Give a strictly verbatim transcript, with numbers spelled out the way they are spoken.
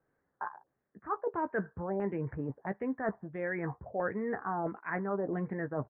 talk about the branding piece. I think that's very important. Um, I know that LinkedIn is a